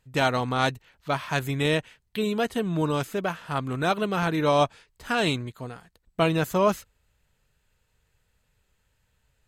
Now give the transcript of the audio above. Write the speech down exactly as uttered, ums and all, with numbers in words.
درآمد و هزینه قیمت مناسب حمل و نقل محلی را تعیین می‌کند. بر این اساس